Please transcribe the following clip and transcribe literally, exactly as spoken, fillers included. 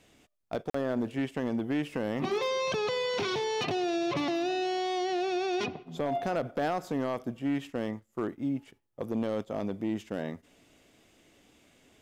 I play on the G string and the B string. So I'm kind of bouncing off the G string for each of the notes on the B string.